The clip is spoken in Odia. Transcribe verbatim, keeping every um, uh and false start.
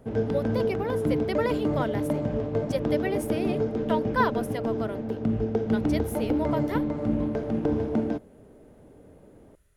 ମୋତେ କେବଳ ସେତେବେଳେ ହିଁ କଲ୍ ଆସେ ଯେତେବେଳେ ସେ ଟଙ୍କା ଆବଶ୍ୟକ କରନ୍ତି, ନଚେତ୍ ସେ ମୋ କଥା